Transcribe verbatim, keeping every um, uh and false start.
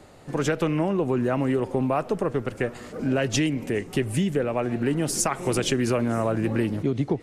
Il progetto non lo vogliamo, io lo combatto proprio perché la gente che vive la Valle di Blegno sa cosa c'è bisogno nella Valle di Blegno. Io dico